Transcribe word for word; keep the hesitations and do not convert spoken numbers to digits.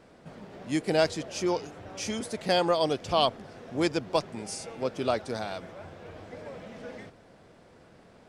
You can actually cho choose the camera on the top with the buttons, what you like to have.